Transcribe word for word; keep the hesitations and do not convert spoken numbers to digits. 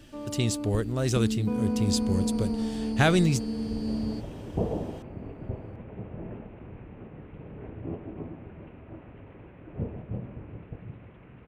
the team sport and a lot of these other team or team sports, but having these